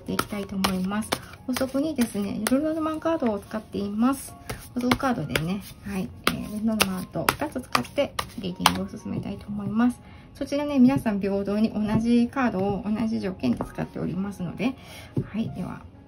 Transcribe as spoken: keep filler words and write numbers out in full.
ていきたいと思います。補足にですね、ルノルマンカードを使っています。補足カードでね、はい、えー、ルノルマンとふたつ使ってリーディングを進めたいと思います。そちらね、皆さん平等に同じカードを同じ条件で使っておりますので、はい、では、